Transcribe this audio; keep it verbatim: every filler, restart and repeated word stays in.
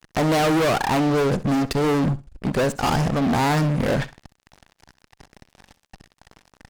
And now you're angry with me too, because I have a man here.